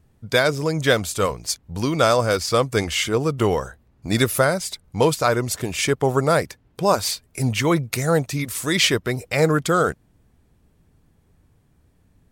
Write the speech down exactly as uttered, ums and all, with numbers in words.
Dazzling gemstones. Blue Nile has something she'll adore. Need it fast? Most items can ship overnight. Plus, enjoy guaranteed free shipping and return.